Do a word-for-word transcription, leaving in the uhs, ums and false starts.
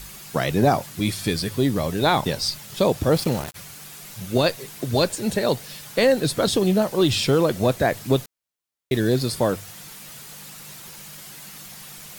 write it out. We physically wrote it out. Yes. So personalize what what's entailed, and especially when you're not really sure like what that what is as far as